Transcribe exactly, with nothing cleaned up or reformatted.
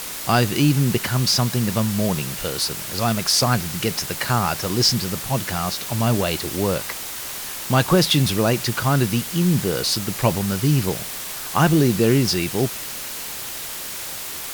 I've even become something of a morning person, as I'm excited to get to the car to listen to the podcast on my way to work. My questions relate to kind of the inverse of the problem of evil. I believe there is evil,